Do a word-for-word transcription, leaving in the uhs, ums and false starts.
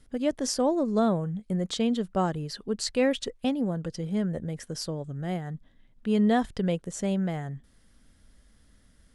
But yet the soul alone, in the change of bodies, would scarce to anyone but to him that makes the soul the man, be enough to make the same man.